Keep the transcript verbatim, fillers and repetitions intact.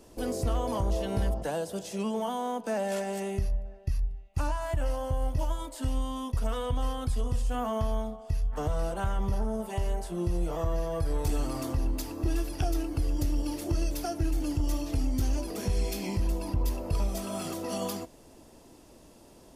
In slow motion, if that's what you want, babe. I don't want to come on too strong, but I'm moving to your rhythm. With every move, with every move you make, babe. Uh, uh.